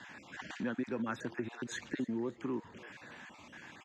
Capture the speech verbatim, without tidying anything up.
Minha amiga Márcia Terreira disse que tem outro